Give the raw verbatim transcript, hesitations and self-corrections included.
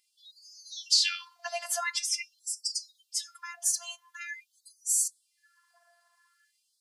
So I think it's so interesting to talk about Sweden there because